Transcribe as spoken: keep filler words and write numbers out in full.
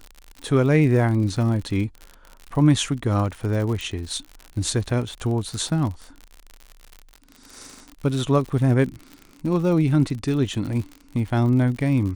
To allay their anxiety, promise regard for their wishes, and set out towards the south. But as luck would have it, although he hunted diligently, he found no game.